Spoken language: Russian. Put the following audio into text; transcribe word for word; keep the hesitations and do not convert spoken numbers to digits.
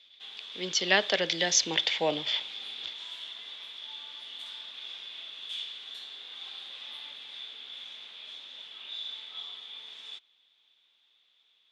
Вентиляторы для смартфонов.